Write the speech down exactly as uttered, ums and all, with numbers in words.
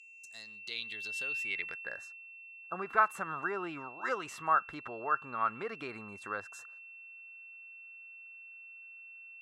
and dangers associated with this. And we've got some really, really smart people working on mitigating these risks.